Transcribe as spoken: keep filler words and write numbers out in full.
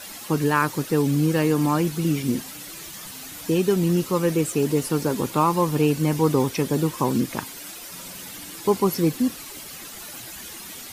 Pod lakote umirajo moji bližnji. Te Dominikove besede so zagotovo vredne bodočega duhovnika. Po posvetitvi